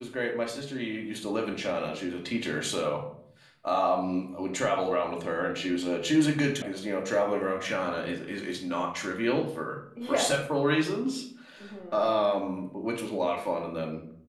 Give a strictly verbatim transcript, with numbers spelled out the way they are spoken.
It was great. My sister used to live in China. She was a teacher, so um, I would travel around with her, and she was a she was a good because you know traveling around China is, is, is not trivial for for yeah. several reasons, mm-hmm. um, which was a lot of fun. And then